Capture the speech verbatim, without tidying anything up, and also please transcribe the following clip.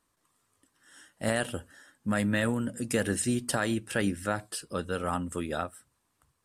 Er mai mewn gerddi tai preifat oedd y rhan fwyaf.